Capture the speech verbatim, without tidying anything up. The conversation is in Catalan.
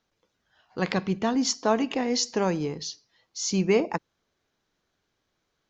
La capital històrica és Troyes, si bé actualment és Atenes.